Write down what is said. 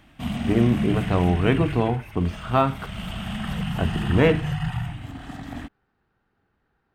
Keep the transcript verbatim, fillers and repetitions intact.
אם, אם אתה הורג אותו במשחק, אז באמת